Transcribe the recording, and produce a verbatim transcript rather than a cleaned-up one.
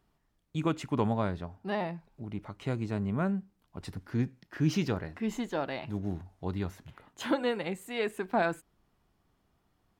이거 짚고 넘어가야죠. 네. 우리 박희아 기자님은 어쨌든 그, 그 시절에 그 시절에 누구 어디였습니까? 저는 에스이에스파였어요.